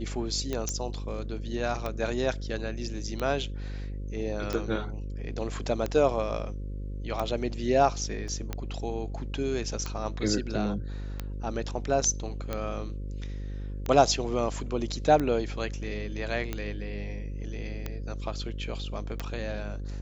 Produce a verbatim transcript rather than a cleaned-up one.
Il faut aussi un centre de V R derrière qui analyse les images. Et, Tout à fait. euh, et dans le foot amateur, euh, il n'y aura jamais de V R, c'est c'est beaucoup trop coûteux et ça sera impossible à, Exactement. à mettre en place. Donc euh, voilà, si on veut un football équitable, il faudrait que les, les règles et les, et les infrastructures soient à peu près euh,